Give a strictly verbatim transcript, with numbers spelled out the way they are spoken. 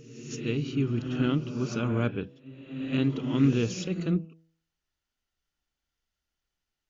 day he returned with a rabbit, and on the second